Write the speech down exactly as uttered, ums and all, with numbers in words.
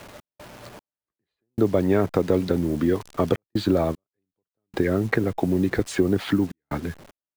Essendo bagnata dal Danubio, a Bratislava è importante anche la comunicazione fluviale.